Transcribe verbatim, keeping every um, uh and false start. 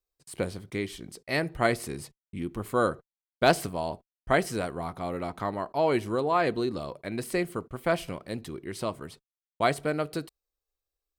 specifications, and prices you prefer. Best of all, prices at rock auto dot com are always reliably low, and the same for professional and do-it-yourselfers. Why spend up to